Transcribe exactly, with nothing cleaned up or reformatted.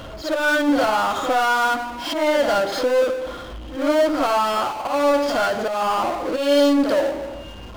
真的很黑的出。Look out the window.